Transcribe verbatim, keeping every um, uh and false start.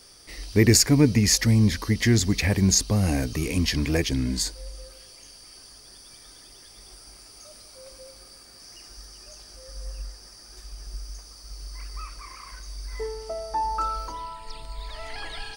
They discovered these strange creatures which had inspired the ancient legends.